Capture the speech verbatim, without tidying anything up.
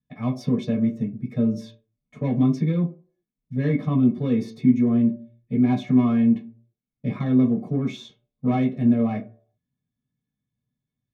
outsource everything, because twelve months ago, very commonplace to join a mastermind, a higher level course, right? And they're like,